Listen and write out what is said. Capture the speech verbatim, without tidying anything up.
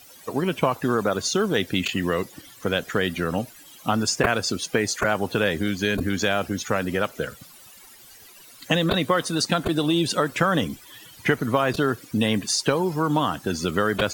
But we're going to talk to her about a survey piece she wrote for that trade journal on the status of space travel today. Who's in, who's out, who's trying to get up there. And in many parts of this country, the leaves are turning. TripAdvisor named Stowe, Vermont as the very best